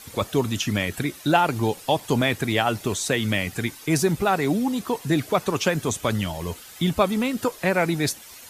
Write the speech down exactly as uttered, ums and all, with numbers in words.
quattordici metri, largo otto metri, alto sei metri, esemplare unico del quattrocento spagnolo. Il pavimento era rivestito